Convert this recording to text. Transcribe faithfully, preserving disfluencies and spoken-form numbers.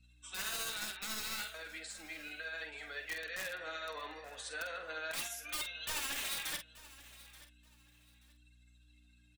بسم الله مجريها ومرساها